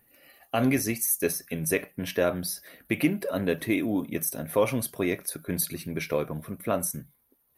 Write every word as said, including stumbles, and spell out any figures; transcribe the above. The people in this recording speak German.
Angesichts des Insektensterbens beginnt an der T U jetzt ein Forschungsprojekt zur künstlichen Bestäubung von Pflanzen.